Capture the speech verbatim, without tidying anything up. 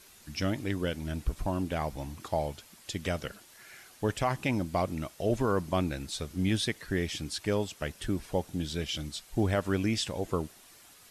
a jointly written and performed album called Together. We're talking about an overabundance of music creation skills by two folk musicians who have released over